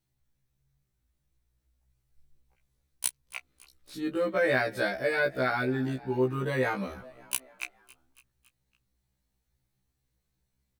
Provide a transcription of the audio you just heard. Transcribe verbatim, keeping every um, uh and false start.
Tsi ɖo be yeadze eya ta alilikpowo ɖo ɖe yame.